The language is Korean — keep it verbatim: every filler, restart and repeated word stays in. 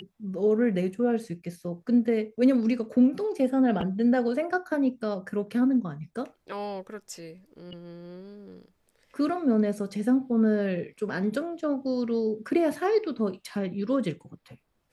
너를 내줘야 할 수 있겠어. 근데 왜냐면 우리가 공동 재산을 만든다고 생각하니까 그렇게 하는 거 아닐까? 어, 그렇지. 음, 그런 면에서 재산권을 좀 안정적으로 그래야 사회도 더 잘 이루어질 것 같아.